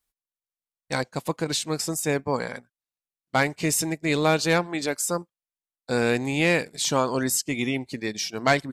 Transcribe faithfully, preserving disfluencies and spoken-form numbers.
Yani kafa karışmasının sebebi o yani. Ben kesinlikle yıllarca yapmayacaksam e, niye şu an o riske gireyim ki diye düşünüyorum. Belki